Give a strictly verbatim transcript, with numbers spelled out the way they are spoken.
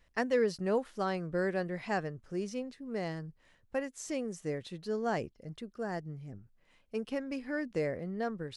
And there is no flying bird under heaven pleasing to man, but it sings there to delight and to gladden him, and can be heard there in numbers